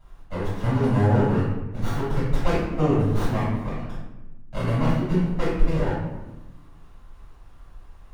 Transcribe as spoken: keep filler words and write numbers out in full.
I was tumbling all over, and slipped a tight hold of the smock crack, and I must have been quite pale.